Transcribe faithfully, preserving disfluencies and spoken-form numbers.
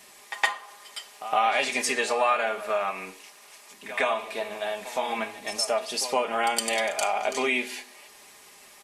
Uh, as you can see, there's a lot of um, gunk and, and foam and, and stuff just floating around in there. Uh, I believe